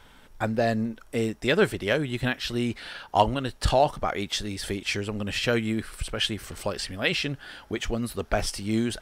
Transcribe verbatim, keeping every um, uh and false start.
And then in the other video, you can actually, I'm going to talk about each of these features. I'm going to show you, especially for flight simulation, which ones are the best to use